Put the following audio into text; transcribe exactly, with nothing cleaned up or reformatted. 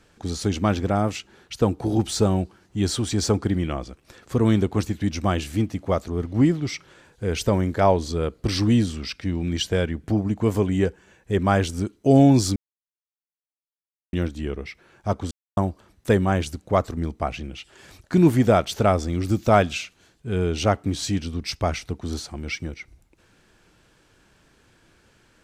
Acusações mais graves estão corrupção e associação criminosa. Foram ainda constituídos mais vinte e quatro arguidos. Estão em causa prejuízos que o Ministério Público avalia em mais de onze milhões de euros. A acusação tem mais de quatro mil páginas. Que novidades trazem os detalhes uh, já conhecidos do despacho de acusação, meus senhores?